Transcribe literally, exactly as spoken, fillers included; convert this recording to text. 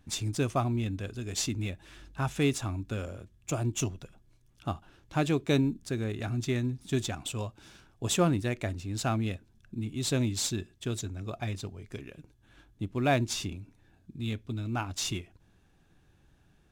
情这方面的这个信念，他非常的专注的啊，他就跟这个杨坚就讲说，我希望你在感情上面，你一生一世就只能够爱着我一个人，你不滥情，你也不能纳妾。